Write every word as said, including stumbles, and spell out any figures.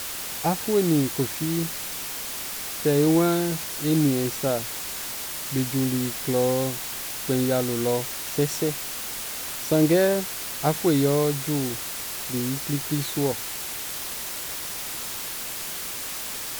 Afueni Kofi Taiwan Eniesa Bijuli Klo Penyalulo Sese Sange Afueyo Ju Li Klikli Suo